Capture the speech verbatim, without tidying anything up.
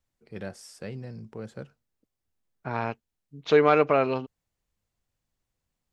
que era Seinen, puede ser. Ah, soy malo para los